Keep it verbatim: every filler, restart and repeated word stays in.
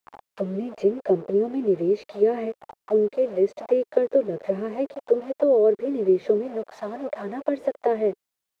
तुमने जिन कंपनियों में निवेश किया है, उनकी लिस्ट देखकर तो लग रहा है कि तुम्हें तो और भी निवेशों में नुकसान उठाना पड़ सकता है।